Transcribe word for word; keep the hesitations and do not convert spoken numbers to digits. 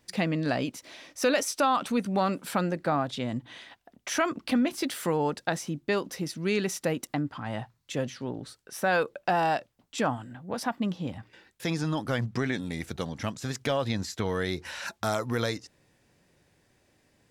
came in late. So let's start with one from The Guardian. Trump committed fraud as he built his real estate empire, Judge rules. So, uh, John, what's happening here? Things are not going brilliantly for Donald Trump. So this Guardian story uh, relates